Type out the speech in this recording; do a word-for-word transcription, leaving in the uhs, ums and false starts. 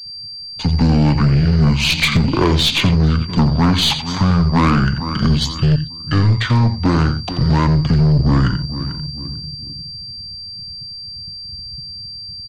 used to estimate the risk-free rate is the interbank lending rate.